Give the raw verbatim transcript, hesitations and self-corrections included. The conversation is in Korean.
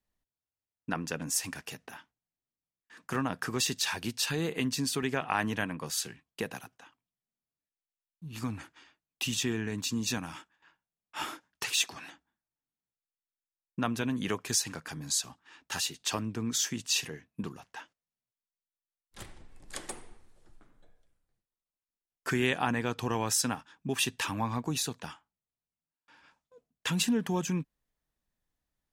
남자는 생각했다. 그러나 그것이 자기 차의 엔진 소리가 아니라는 것을 깨달았다. 이건 디젤 엔진이잖아. 택시군. 남자는 이렇게 생각하면서 다시 전등 스위치를 눌렀다. 그의 아내가 돌아왔으나 몹시 당황하고 있었다. 당신을 도와준